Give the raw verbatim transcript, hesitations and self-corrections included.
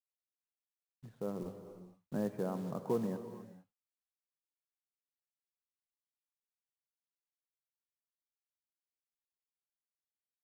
سهلة. ماشي يا عم، أكونيا.